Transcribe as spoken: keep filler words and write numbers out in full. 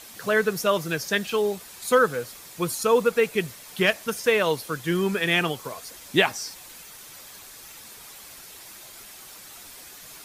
declared themselves an essential service was so that they could get the sales for Doom and Animal Crossing. Yes.